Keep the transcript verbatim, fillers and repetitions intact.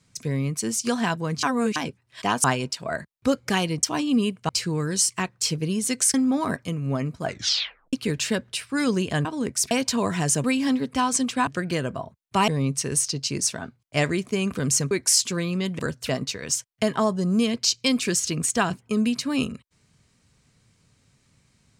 experiences, you'll have one. That's Viator. Book guided. That's why you need tours, activities, and more in one place. Make your trip truly unforgettable. Viator has a three hundred thousand travel forgettable experiences to choose from. Everything from simple extreme adventures and all the niche, interesting stuff in between.